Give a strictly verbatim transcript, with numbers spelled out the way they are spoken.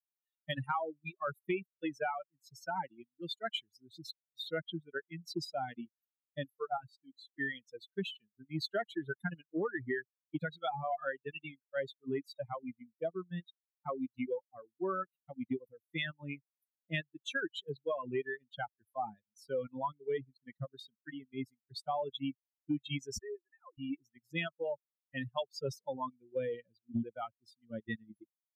and how we our faith plays out in society, in real structures. There's just structures that are in society and for us to experience as Christians. And these structures are kind of in order here. He talks about how our identity in Christ relates to how we view government, how we deal our work, how we deal with our family, and the church as well later in chapter five. And so, and along the way, he's going to cover some pretty amazing Christology, who Jesus is and how he is an example, and helps us along the way as we live out this new identity that